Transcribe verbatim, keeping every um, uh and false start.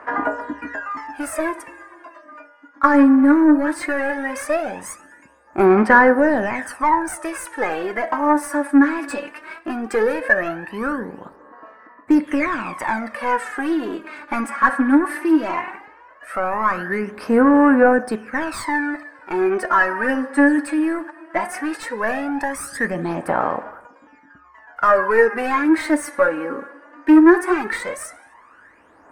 He said, I know what your illness is, and I will at once display the arts of magic in delivering you. Be glad and carefree, and have no fear, for I will cure your depression, and I will do to you that which went us to the meadow. I will be anxious for you. Be not anxious.